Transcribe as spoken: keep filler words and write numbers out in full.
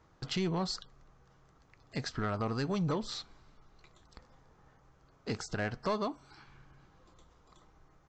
archivos, explorador de Windows, extraer todo,